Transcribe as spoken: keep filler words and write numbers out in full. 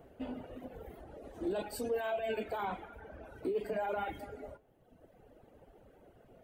लक्ष्मीनारायण का एक हजार आठ